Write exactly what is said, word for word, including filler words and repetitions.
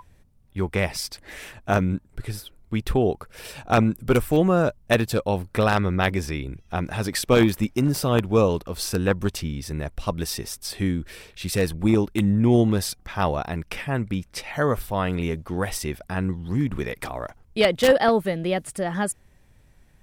your guest, um, because we talk. Um, but a former editor of Glamour magazine um, has exposed the inside world of celebrities and their publicists who, she says, wield enormous power and can be terrifyingly aggressive and rude with it, Cara. Yeah, Joe Elvin, the editor, has